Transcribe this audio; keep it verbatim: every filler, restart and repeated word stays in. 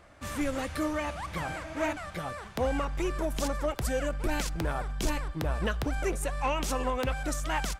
Feel like a rap god, rap god. All my people from the front to the back, nod, back nod. Now who thinks their arms are long enough to slap